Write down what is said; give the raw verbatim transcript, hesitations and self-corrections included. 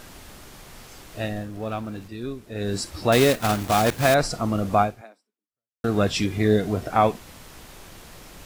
And what I'm going to do is play it on bypass. I'm going to bypass it, let you hear it without